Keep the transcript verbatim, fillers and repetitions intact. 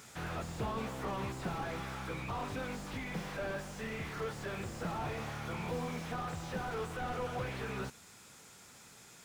A song from time. The mountains keep their secrets inside. The moon casts shadows that awaken the